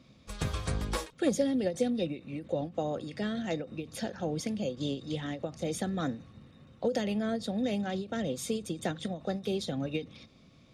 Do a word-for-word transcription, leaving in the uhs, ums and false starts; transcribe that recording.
歡迎收聽美國之音嘅粵語廣播，而家係六月七號星期二，以下係國際新聞。澳大利亞總理阿爾巴尼斯指責中國軍機上個月